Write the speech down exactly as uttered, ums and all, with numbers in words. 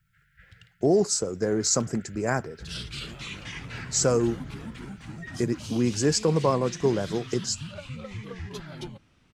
Also, there is something to be added. So it, we exist on the biological level. It's